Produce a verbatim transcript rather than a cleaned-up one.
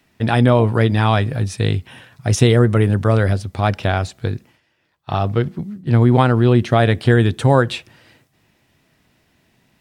And I know right now I, I'd say I say everybody and their brother has a podcast, but uh, but you know we want to really try to carry the torch.